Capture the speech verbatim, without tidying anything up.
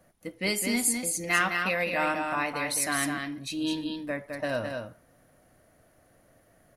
The business is now carried on by their son, Jean Berthaud.